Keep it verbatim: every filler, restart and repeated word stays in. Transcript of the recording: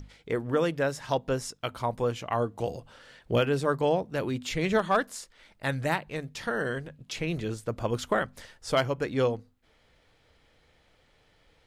it really does help us accomplish our goal. What is our goal? That we change our hearts, and that in turn changes the public square. So I hope that you'll